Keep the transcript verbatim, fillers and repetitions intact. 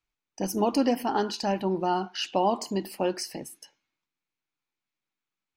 Das Motto der Veranstaltung war „Sport mit Volksfest“.